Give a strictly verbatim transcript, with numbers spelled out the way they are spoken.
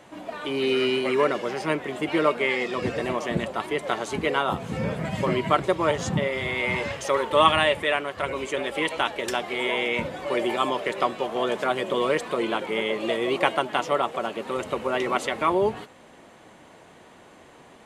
Y, y bueno, pues eso en principio lo que, lo que tenemos en estas fiestas, así que nada, por mi parte pues eh, sobre todo agradecer a nuestra comisión de fiestas, que es la que pues digamos que está un poco detrás de todo esto y la que le dedica tantas horas para que todo esto pueda llevarse a cabo.